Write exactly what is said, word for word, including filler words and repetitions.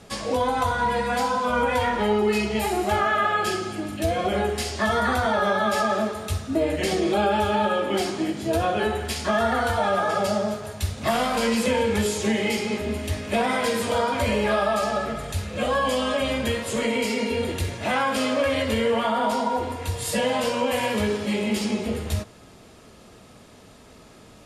Whatever we can find together, uh-huh. Making love with each other, uh-huh. Always in the stream, that is what we are. No one in between, how do we be wrong? Sail away with me.